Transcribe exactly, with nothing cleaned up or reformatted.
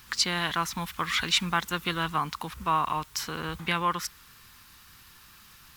gdzie rozmów poruszaliśmy bardzo wiele wątków, bo od Białorusi